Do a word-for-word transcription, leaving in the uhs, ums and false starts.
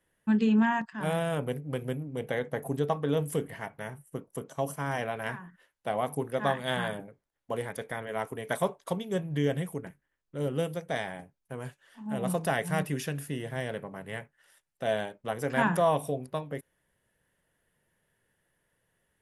มันดีมากค่ะอ่าเหมือนเหมือนเหมือนเหมือนแต่แต่คุณจะต้องไปเริ่มฝึกหัดนะฝึกฝึกเข้าค่ายแล้วนะค่ะแต่ว่าคุณก็ต้ค่ะองอ่าค่ะบริหารจัดการเวลาคุณเองแต่เขาเขามีเงินเดือนให้คุณอ่ะเออเริ่มตั้งแต่ใช่ไหมอ๋เออแล้วเขาจ่ายอค่าทิวชั่นฟรีให้อะไรประมาณเนี้ยแต่หลังจากนั้นก็ค่ะคงต้องไป